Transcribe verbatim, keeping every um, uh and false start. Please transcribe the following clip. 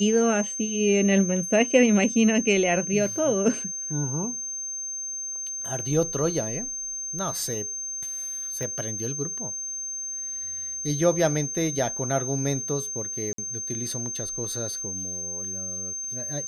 ido así en el mensaje, me imagino que le ardió todo. Ujú. Ardió Troya, ¿eh? No, se, se prendió el grupo. Y yo obviamente ya con argumentos, porque utilizo muchas cosas como... la- hay,